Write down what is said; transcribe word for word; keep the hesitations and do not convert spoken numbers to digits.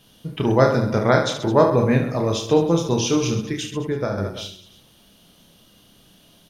Trobat enterrats probablement a les tombes dels seus antics propietaris.